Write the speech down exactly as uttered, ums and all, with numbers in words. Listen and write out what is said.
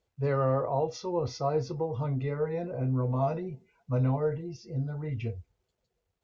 There are also a sizable Hungarian and Romani minorities in the region.